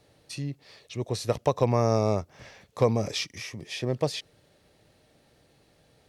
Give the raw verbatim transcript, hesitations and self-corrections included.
Si je me considère pas comme un comme un je je je sais même pas si